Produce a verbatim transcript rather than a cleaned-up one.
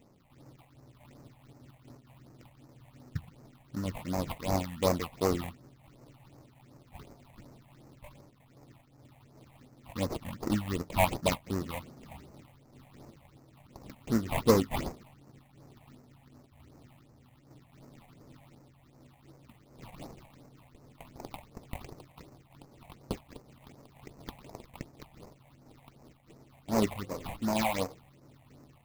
Make a nice round bundle for you. Make it easier to pass back through the, through the state. Nice with a small